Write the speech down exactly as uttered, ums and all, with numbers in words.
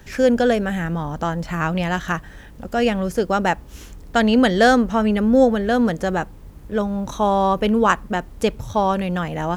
ขึ้นก็เลยมาหาหมอตอนเช้าเนี่ยแหละค่ะแล้วก็ยังรู้สึกว่าแบบตอนนี้เหมือนเริ่มพอมีน้ำมูกมันเริ่มเหมือนจะแบบลงคอเป็นหวัดแบบเจ็บคอหน่อยๆแล้ว